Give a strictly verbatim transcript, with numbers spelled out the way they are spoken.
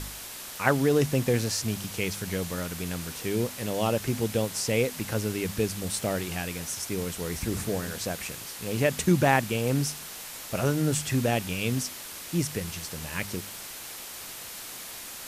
I really think there's a sneaky case for Joe Burrow to be number two, and a lot of people don't say it because of the abysmal start he had against the Steelers where he threw four interceptions. You know, he had two bad games, but other than those two bad games, he's been just immaculate.